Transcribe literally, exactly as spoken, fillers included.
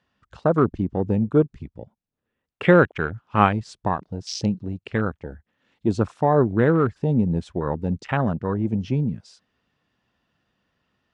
clever people than good people. Character, high, spotless, saintly character, is a far rarer thing in this world than talent or even genius.